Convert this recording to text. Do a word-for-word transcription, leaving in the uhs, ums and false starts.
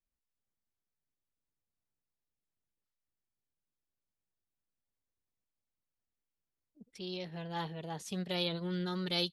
Sí, es verdad, es verdad. Siempre hay algún nombre ahí